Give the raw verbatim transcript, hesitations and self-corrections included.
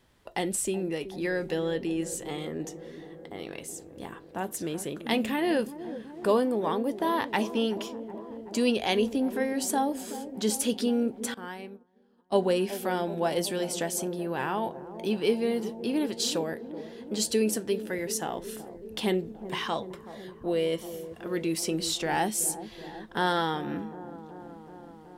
and seeing like your abilities. And anyways, yeah, that's amazing. And kind of going along with that, I think doing anything for yourself, just taking time away from what is really stressing you out, even if, even if it's short, and just doing something for yourself can help with reducing stress. Um,